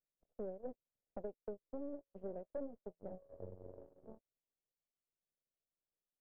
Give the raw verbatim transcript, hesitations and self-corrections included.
Cruel, avec ce film, je la connaissais bien.